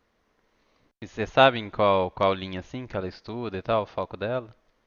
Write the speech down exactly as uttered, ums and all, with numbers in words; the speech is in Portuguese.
E você sabe em qual, qual linha assim que ela estuda e tal, o foco dela?